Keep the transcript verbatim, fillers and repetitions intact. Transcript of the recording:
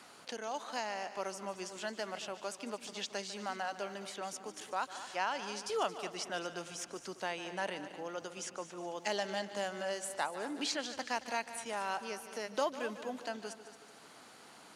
Trochę po rozmowie z Urzędem Marszałkowskim, bo przecież ta zima na Dolnym Śląsku trwa. Ja jeździłam kiedyś na lodowisku tutaj na rynku. Lodowisko było elementem stałym. Myślę, że taka atrakcja jest dobrym punktem do